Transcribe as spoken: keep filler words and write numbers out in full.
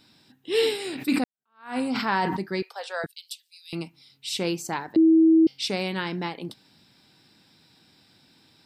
Because I had the great pleasure of interviewing Shay Savage. Shay and I met in